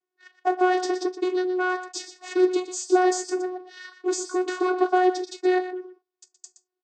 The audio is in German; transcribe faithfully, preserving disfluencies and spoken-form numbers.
Erweiterte Binnenmarkt für Dienstleistungen muss gut vorbereitet werden.